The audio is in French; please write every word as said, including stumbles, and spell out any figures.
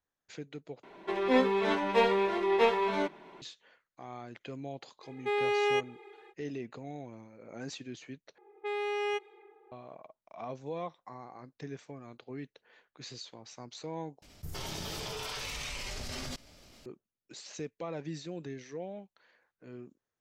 fait de porter, ah, elle te montre comme une personne élégante, euh, ainsi de suite. Ah, avoir un, un téléphone Android, que ce soit Samsung, c'est pas la vision des gens. euh,